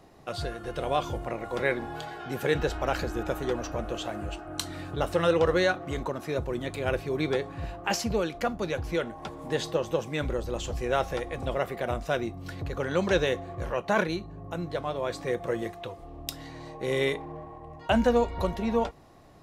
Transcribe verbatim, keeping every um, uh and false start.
de trabajo para recorrer diferentes parajes desde hace ya unos cuantos años. La zona del Gorbea, bien conocida por Iñaki García Uribe, ha sido el campo de acción de estos dos miembros de la Sociedad Etnográfica Aranzadi, que con el nombre de Rotarri han llamado a este proyecto. Eh, han dado contenido